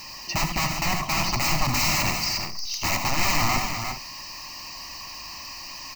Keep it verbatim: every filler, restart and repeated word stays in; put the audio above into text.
Take your full course of simple mistakes. Stop right now.